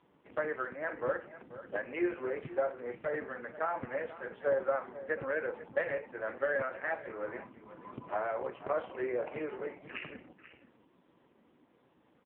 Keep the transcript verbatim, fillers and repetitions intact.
favoring him, and Newsweek got me favoring the communist and says I'm getting rid of Bennett and I'm very unhappy with him, uh, which must be a Newsweek